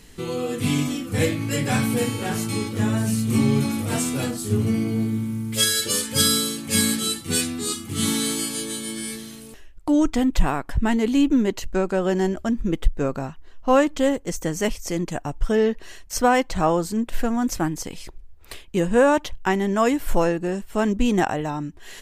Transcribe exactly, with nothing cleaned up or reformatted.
Nur die Welt gaffelt, das tut, das tut was dazu. Guten Tag, meine lieben Mitbürgerinnen und Mitbürger. Heute ist der sechzehnte April zweitausendfünfundzwanzig. Ihr hört eine neue Folge von Biene Alarm,